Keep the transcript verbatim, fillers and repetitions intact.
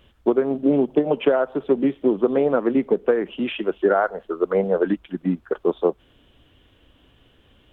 In v tem času se v bistvu zamenja veliko, v tej hiši v Sirarni se zamenja veliko ljudi, ker to so